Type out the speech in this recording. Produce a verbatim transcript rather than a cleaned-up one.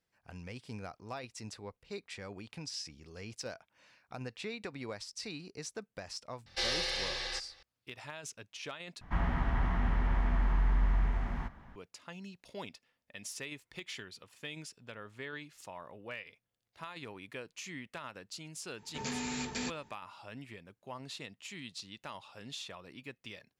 and making that light into a picture we can see later. And the J W S T is the best of both worlds. It has a giant to a tiny point and save pictures of things that are very far away. 它有一个巨大的金色镜子，为了把很远的光线聚集到很小的一个点，